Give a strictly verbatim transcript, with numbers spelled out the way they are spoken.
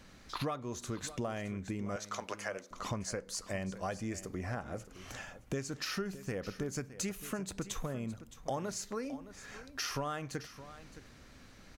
struggles to explain the most complicated concepts and ideas that we have, there's a truth there, but there's a difference between honestly trying to